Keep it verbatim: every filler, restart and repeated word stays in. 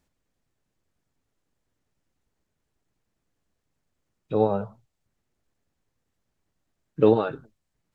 Đúng rồi, đúng rồi.